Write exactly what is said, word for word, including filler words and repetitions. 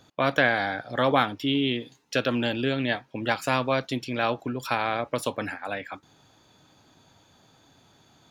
ว่าแต่ระหว่างที่จะดำเนินเรื่องเนี่ยผมอยากทราบว่าจริงๆแล้วคุณลูกค้าประสบปัญหาอะไรครับ